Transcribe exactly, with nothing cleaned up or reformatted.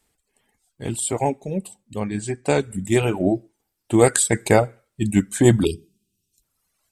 Elle se rencontre dans les États du Guerrero, d'Oaxaca et de Puebla.